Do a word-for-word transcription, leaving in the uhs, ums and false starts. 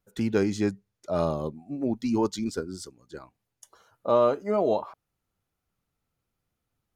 T 的一些呃目的或精神是什么？这样？呃，因为我